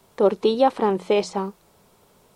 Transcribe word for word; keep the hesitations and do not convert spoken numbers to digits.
Tortilla francesa.